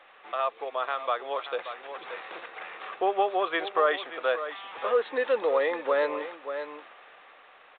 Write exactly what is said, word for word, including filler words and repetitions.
I have brought my handbag and watch this. What, what was the inspiration for this? Well, isn't it annoying when when